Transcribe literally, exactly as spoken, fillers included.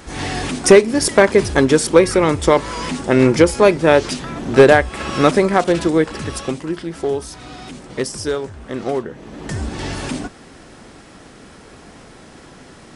Take this packet and just place it on top, and just like that, the deck, nothing happened to it, it's completely false, it's still in order.